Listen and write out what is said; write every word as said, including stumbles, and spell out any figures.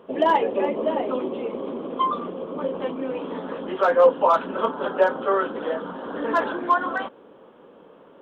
Dai, dai, dai. He's like, oh fuck, no, the damn tourist again.